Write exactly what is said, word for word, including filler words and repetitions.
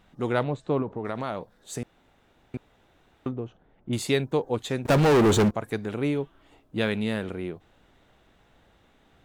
logramos todo lo programado, seis módulos y ciento ochenta módulos en Parques del Río y Avenida del Río.